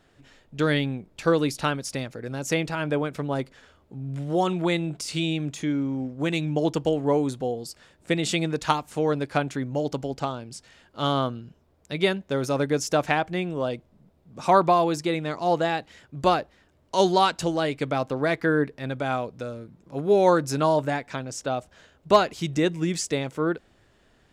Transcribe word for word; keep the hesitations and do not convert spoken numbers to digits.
during Turley's time at Stanford. In that same time, they went from like one win team to winning multiple Rose Bowls, finishing in the top four in the country multiple times. Um, again, there was other good stuff happening, like Harbaugh was getting there, all that, but a lot to like about the record and about the awards and all of that kind of stuff. But he did leave Stanford